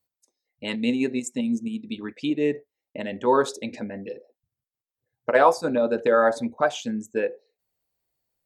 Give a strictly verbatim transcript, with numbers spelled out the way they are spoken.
And many of these things need to be repeated and endorsed and commended. But I also know that there are some questions that